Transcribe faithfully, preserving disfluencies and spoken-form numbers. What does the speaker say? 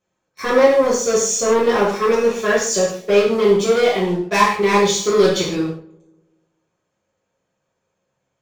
Haman was the son of Haman the first of Baden and Judah and Bach-Nadish the Luchagu.